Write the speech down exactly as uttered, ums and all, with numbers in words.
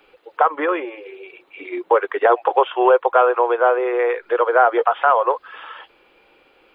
un cambio y, y bueno, que ya un poco su época de novedad de, de novedad había pasado, ¿no?